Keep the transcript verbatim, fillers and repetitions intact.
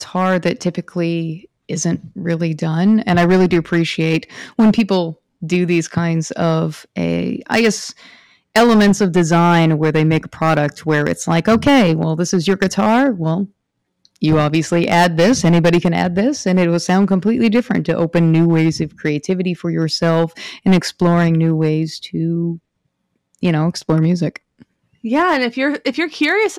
tar that typically isn't really done. And I really do appreciate when people do these kinds of, a, I guess, elements of design where they make a product where it's like, okay, well, this is your guitar. Well, you obviously add this, anybody can add this, and it will sound completely different, to open new ways of creativity for yourself and exploring new ways to, you know, explore music. Yeah, and if you're if you're curious